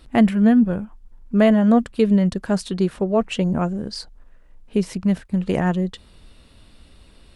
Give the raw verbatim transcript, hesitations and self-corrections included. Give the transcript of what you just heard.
And remember, men are not given into custody for watching others, he significantly added.